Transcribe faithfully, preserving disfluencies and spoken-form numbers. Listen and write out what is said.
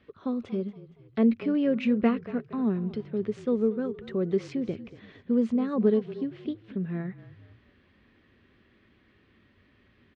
halted, and Kuyo drew back her arm to throw the silver rope toward the Sudic, who was now but a few feet from her.